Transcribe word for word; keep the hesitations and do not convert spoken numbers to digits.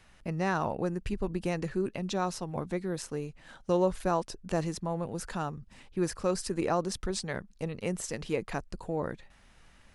And now, when the people began to hoot and jostle more vigorously, Lolo felt that his moment was come. He was close to the eldest prisoner. In an instant he had cut the cord.